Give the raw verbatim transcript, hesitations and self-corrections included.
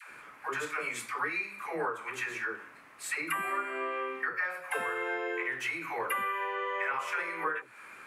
We're just going to use three chords, which is your C chord, your F chord, and your G chord. And I'll show you where to